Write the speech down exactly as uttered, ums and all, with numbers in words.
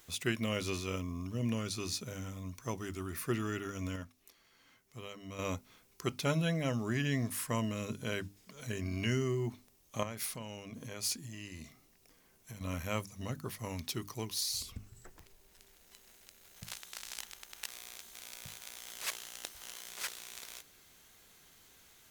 street noises and room noises and probably the refrigerator in there. But I'm uh, pretending I'm reading from a, a, a new iPhone S E, and I have the microphone too close.